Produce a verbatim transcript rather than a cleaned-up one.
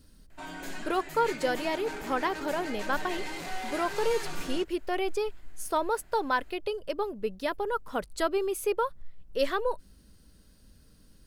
broker ଜରିଆରେ ଭଡ଼ା ଘର ନେବା ପାଇଁ ବ୍ରୋକରେଜ୍ ଫି ଭିତରେ ଯେ ସମସ୍ତ ମାର୍କେଟିଂ ଏବଂ ବିଜ୍ଞାପନ ଖର୍ଚ୍ଚ ବି ମିଶିବ, ଏହା ମୁଁ